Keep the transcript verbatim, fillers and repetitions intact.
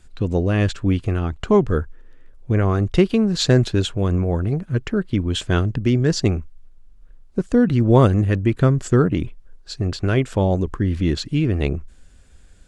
till the last week in October, when on taking the census one morning, a turkey was found to be missing. The thirty-one had become thirty since nightfall the previous evening.